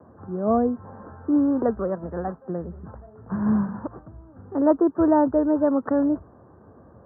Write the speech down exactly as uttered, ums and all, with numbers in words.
y hoy y les voy a regalar florecitas. Hola tripulante, me llamo Carmen.